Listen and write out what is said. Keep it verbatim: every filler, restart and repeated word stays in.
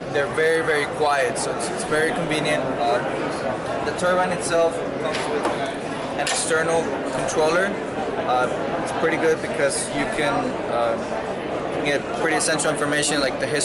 They're very, very quiet, so it's, it's very convenient. Uh, the turbine itself comes with an external controller. Uh, it's pretty good because you can uh, get pretty essential information like the history